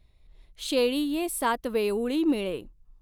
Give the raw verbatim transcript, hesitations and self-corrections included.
शेळिये सातवेऊळी मिळे।